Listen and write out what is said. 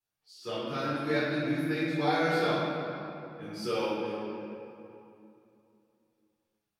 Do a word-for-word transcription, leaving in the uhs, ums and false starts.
Sometimes we have to do things by ourselves, and so